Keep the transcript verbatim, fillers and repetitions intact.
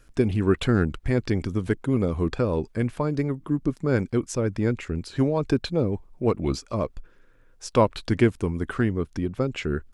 Then he returned, panting, to the Vicuna Hotel, and finding a group of men outside the entrance who wanted to know what was up, stopped to give them the cream of the adventure.